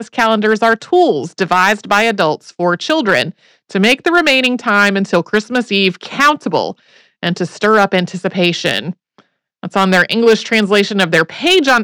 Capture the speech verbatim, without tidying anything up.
calendars are tools devised by adults for children to make the remaining time until Christmas Eve countable and to stir up anticipation. That's on their English translation of their page on